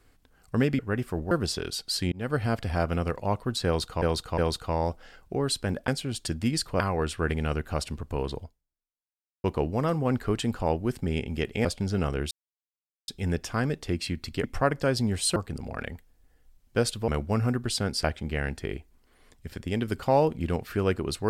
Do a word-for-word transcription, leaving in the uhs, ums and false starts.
Or maybe ready for services, so you never have to have another awkward sales call, sales call, sales call or spend answers to these hours writing another custom proposal. Book a one-on-one coaching call with me and get questions and others in the time it takes you to get productizing your work in the morning. Best of all, my one hundred percent satisfaction guarantee. If at the end of the call you don't feel like it was worth